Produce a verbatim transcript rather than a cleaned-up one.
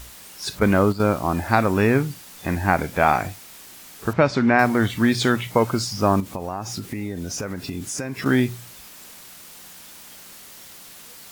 Spinoza on How to Live and How to Die. Professor Nadler's research focuses on philosophy in the seventeenth century,